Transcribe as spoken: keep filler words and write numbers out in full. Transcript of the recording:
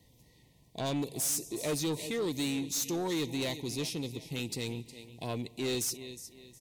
Um, as you'll hear, the story of the acquisition of the painting um, is